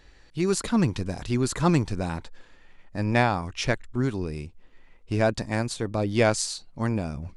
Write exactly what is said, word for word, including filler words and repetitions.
He was coming to that, he was coming to that, and now, checked brutally, he had to answer by yes or no.